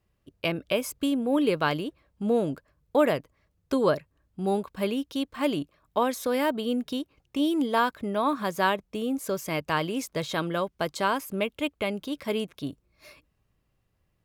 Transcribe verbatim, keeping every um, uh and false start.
MSP मूल्य वाली मूंग, उड़द, तुअर, मूंगफली की फली और सोयाबीन की तीन लाख नौ हज़ार तीन सौ सैंतालीस दशमलव पचास मीट्रिक टन की खरीद की।